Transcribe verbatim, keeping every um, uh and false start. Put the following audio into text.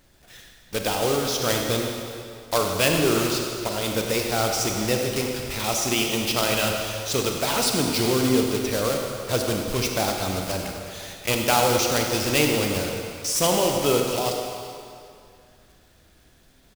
The dollar is strengthened. Our vendors find that they have significant capacity in China, so the vast majority of the tariff has been pushed back on the vendor, and dollar strength is enabling that. Some of the cost